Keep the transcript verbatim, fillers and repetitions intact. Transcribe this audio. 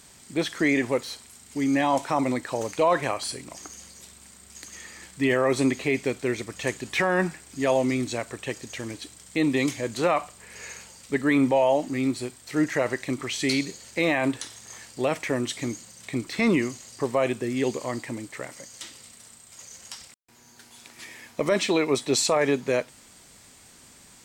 this created what we now commonly call a doghouse signal. The arrows indicate that there's a protected turn. Yellow means that protected turn is ending, heads up. The green ball means that through traffic can proceed and left turns can continue provided they yield to oncoming traffic. Eventually it was decided that